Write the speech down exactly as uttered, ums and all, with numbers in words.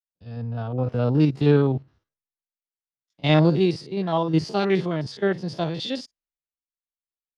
and uh, what the Elite do, and with these, you know, these celebrities wearing skirts and stuff. It's just